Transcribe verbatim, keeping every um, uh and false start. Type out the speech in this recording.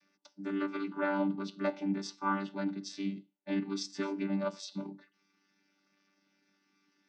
The lovely ground was blackened as far as one could see, and it was still giving off smoke.